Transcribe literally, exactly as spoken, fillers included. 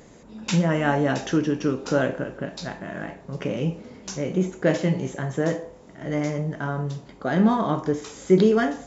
yeah yeah yeah true true true correct correct correct right right right okay this question is answered then um got anymore of the silly ones